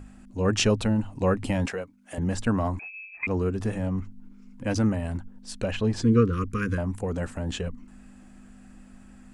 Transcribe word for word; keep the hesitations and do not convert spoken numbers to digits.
Lord Chiltern, Lord Cantrip, and Mister Monk alluded to him as a man specially singled out by them for their friendship.